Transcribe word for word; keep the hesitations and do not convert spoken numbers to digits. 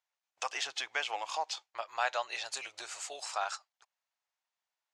Dat is natuurlijk best wel een gat. Maar, maar dan is natuurlijk de vervolgvraag...